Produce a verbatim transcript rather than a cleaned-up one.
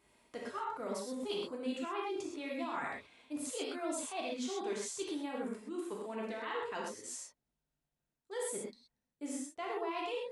The cop girls will think when they drive into their yard and see a girl's head and shoulders sticking out of the roof of one of their outhouses. Listen, is that a wagon?